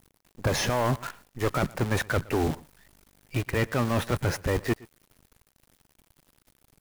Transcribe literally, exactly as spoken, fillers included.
De so, jo capto més que tu, i crec que el nostre festeig